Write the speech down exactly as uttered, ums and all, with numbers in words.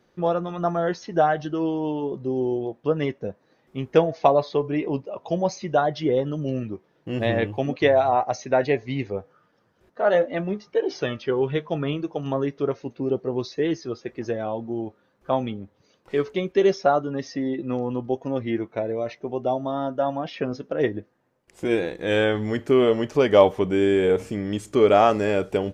mora na maior cidade do, do planeta. Então fala sobre o, como a cidade é no mundo, uhum. né? Como que a, a cidade é viva. Cara, é, é muito interessante. Eu recomendo como uma leitura futura para você, se você quiser algo calminho. Eu fiquei interessado nesse no, no Boku no Hero, cara. Eu acho que eu vou dar uma, dar uma chance para ele. É muito, é muito legal poder assim, misturar, né, até um